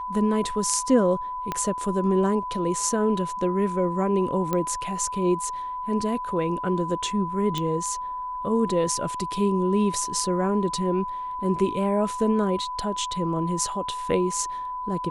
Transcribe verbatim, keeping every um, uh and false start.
The night was still, except for the melancholy sound of the river running over its cascades and echoing under the two bridges. Odors of decaying leaves surrounded him, and the air of the night touched him on his hot face like a